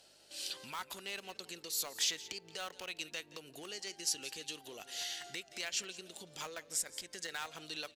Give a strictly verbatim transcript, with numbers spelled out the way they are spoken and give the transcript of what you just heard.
মাখনের মতো কিন্তু সফট। সে টিপ দেওয়ার পরে কিন্তু একদম গলে যাইতেছিল খেজুরগুলা, দেখতে আসলে কিন্তু খুব ভালো লাগতেছে। আর খেতে যায় না, আলহামদুলিল্লাহ